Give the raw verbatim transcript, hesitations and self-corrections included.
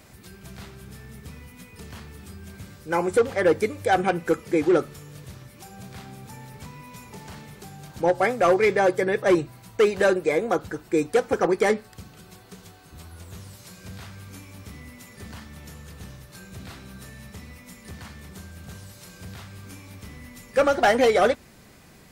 Nòng súng R chín cái âm thanh cực kỳ vũ lực. Một bản đồ Raider trên ép i, tuy đơn giản mà cực kỳ chất phải không cái chơi? Cảm ơn các bạn theo dõi clip.